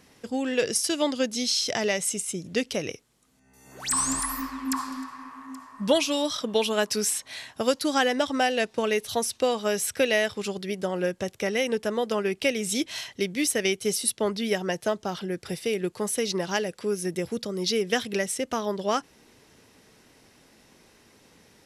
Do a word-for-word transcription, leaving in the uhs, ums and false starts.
Roule ce vendredi à la C C I de Calais. Bonjour, bonjour à tous. Retour à la normale pour les transports scolaires aujourd'hui dans le Pas-de-Calais et notamment dans le Calaisis. Les bus avaient été suspendus hier matin par le préfet et le conseil général à cause des routes enneigées et verglacées par endroits.